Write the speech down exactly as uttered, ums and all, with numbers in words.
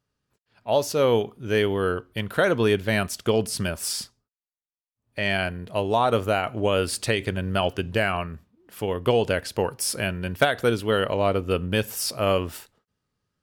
Also, they were incredibly advanced goldsmiths, and a lot of that was taken and melted down for gold exports. And in fact, that is where a lot of the myths of